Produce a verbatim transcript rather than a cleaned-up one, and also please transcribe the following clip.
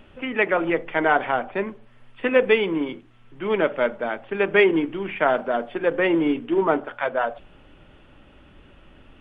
تی لەگەڵ یەک کەنار هاتن چ لە بینی دوو نەفەردا چ لە بینی دوو شاردا چ لە بینی دوو منطقەدا